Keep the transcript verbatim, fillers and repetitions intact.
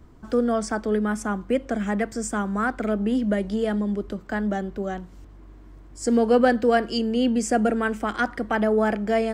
nol satu lima Sampit terhadap sesama, terlebih bagi yang membutuhkan bantuan. Semoga bantuan ini bisa bermanfaat kepada warga yang